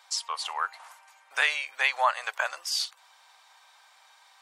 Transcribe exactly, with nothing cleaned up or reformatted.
supposed to work? They they want independence?